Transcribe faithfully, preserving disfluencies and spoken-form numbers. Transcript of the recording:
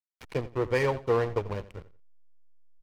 can prevail during the winter.